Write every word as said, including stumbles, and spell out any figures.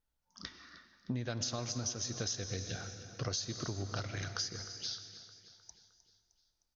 Ni tan sols necessita ser bella, però sí provocar reaccions.